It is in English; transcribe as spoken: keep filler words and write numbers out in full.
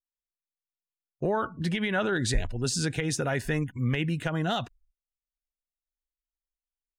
Or to give you another example, this is a case that I think may be coming up.